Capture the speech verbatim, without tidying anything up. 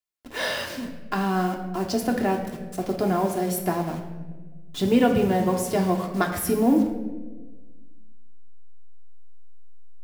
A, a častokrát sa toto naozaj stáva. Že my robíme vo vzťahoch maximum